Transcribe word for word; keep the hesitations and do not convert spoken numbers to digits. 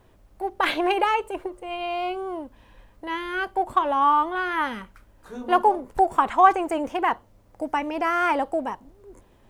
กูไปไม่ได้จริงๆนะกูขอร้องล่ะแล้วกูกูขอโทษจริงๆที่แบบกูไปไม่ได้แล้วกูแบบ